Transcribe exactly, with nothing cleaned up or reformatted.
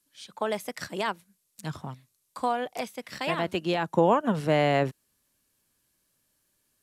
שכל עסק חייב. נכון. כל עסק חייב. באמת הגיעה הקורונה ו...